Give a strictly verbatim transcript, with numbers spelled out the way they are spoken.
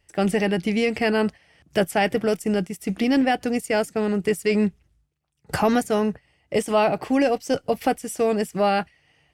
das Ganze relativieren können. Der zweite Platz in der Disziplinenwertung ist hier ausgegangen und deswegen kann man sagen, es war eine coole Opfersaison, es war